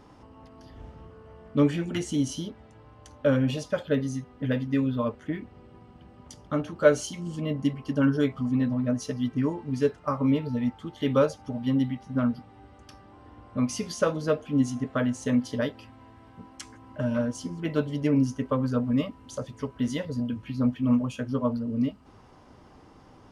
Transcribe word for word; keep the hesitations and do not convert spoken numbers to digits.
Donc je vais vous laisser ici. Euh, J'espère que la, la vidéo vous aura plu. En tout cas, si vous venez de débuter dans le jeu et que vous venez de regarder cette vidéo, vous êtes armé, vous avez toutes les bases pour bien débuter dans le jeu. Donc si ça vous a plu, n'hésitez pas à laisser un petit like. Euh, si vous voulez d'autres vidéos, n'hésitez pas à vous abonner, ça fait toujours plaisir, vous êtes de plus en plus nombreux chaque jour à vous abonner.